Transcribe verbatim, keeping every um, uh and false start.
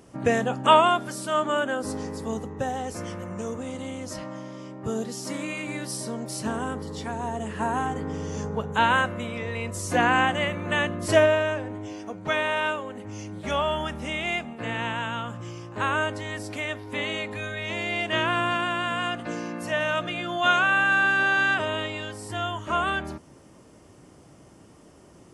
Better off for someone else, it's for the best, I know it is. But I see you sometimes to try to hide what I feel inside, and I turn around, you're with him now. I just can't figure it out. Tell me why you're so hard to